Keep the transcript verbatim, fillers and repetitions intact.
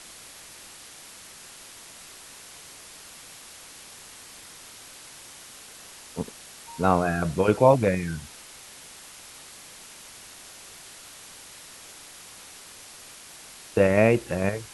Não, é bom ir com alguém, né? Tem, tem.